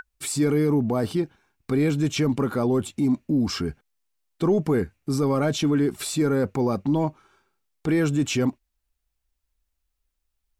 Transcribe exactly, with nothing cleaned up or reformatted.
в серые рубахи, прежде чем проколоть им уши. Трупы заворачивали в серое полотно, прежде чем